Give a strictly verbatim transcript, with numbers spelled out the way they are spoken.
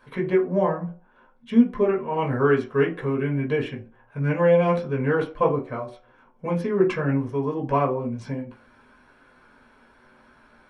It could get warm. Jude put on her his greatcoat in addition, and then ran out to the nearest public house, whence he returned with a little bottle in his hand.